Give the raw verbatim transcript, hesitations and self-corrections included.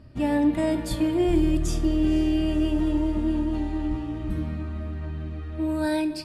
样的剧情。